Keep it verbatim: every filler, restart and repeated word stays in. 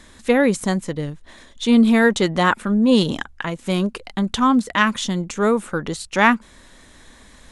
very sensitive. She inherited that from me, I think, and Tom's action drove her distracted.